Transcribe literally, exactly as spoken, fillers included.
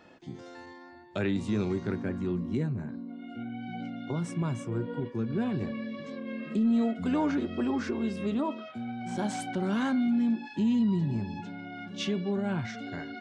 резиновый крокодил Гена, пластмассовая кукла Галя и неуклюжий плюшевый зверек со странным именем Чебурашка.